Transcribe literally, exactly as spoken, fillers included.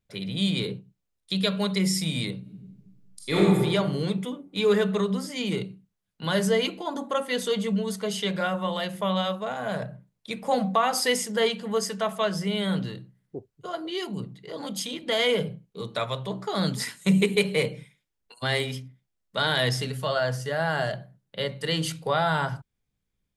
bateria, o que que acontecia? Eu ouvia muito e eu reproduzia. Mas aí, quando o professor de música chegava lá e falava: ah, que compasso é esse daí que você está fazendo? Meu amigo, eu não tinha ideia. Eu estava tocando. Mas, ah, se ele falasse: ah, é três quartos.